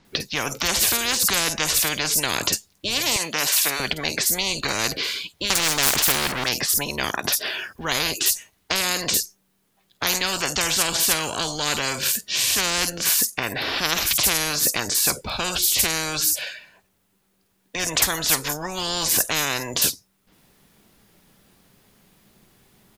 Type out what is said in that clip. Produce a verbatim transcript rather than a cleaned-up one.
you know, this food is good, this food is not. Eating this food makes me good, eating that food makes me not, right? And I know that there's also a lot of shoulds and have tos and supposed tos in terms of rules and